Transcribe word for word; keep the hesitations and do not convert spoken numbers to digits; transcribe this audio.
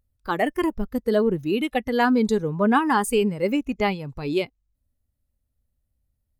கடற்கரை பக்கத்துல ஒரு வீடு கட்டலாம் என்ற ரொம்ப நாள் ஆசையை நிறைவேத்திட்டான் என் பையன்.